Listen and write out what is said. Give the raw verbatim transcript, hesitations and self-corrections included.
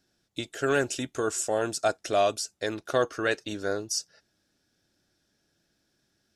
He currently performs at clubs and corporate events.